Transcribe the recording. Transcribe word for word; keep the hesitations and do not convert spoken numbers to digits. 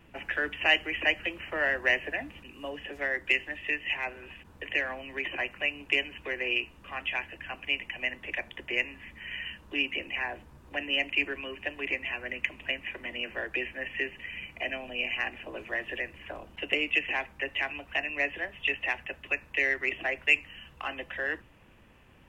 of curbside recycling for our residents. Most of our businesses have their own recycling bins where they contract a company to come in and pick up the bins. We didn't have, when the M D removed them, we didn't have any complaints from any of our businesses and only a handful of residents. So, so they just have, the Town of McLennan residents just have to put their recycling on the curb.